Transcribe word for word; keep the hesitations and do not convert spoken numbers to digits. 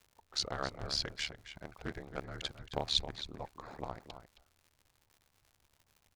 books are in this section, including the noted Boston Lock Flight.